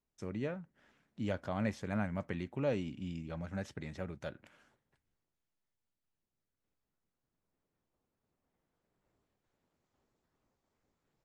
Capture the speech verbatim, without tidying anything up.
historia y acaban la historia en la misma película y, y digamos es una experiencia brutal.